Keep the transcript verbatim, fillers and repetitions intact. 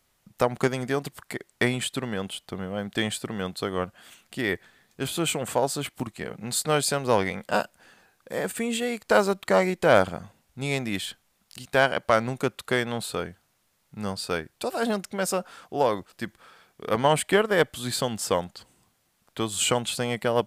está um bocadinho dentro porque é instrumentos, também vai meter instrumentos agora, que é, as pessoas são falsas porque se nós dissermos a alguém, ah, é, finge aí que estás a tocar a guitarra, ninguém diz, guitarra, pá, nunca toquei, não sei, não sei, toda a gente começa logo, tipo, a mão esquerda é a posição de santo, todos os santos têm aquela